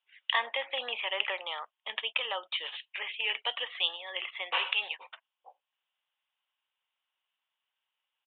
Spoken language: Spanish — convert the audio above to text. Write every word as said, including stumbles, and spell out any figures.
Antes de iniciar el torneo, Enrique Lauchos recibió el patrocinio del Centro Iqueño.